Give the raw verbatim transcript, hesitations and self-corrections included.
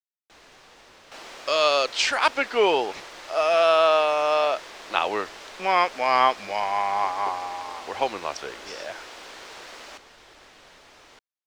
Uh, tropical. Uh, nah, we're wah wah wah. We're home in Las Vegas. Yeah.